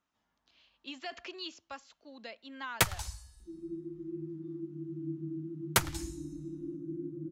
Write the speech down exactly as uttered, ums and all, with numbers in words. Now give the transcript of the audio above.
И заткнись, паскуда, и надо.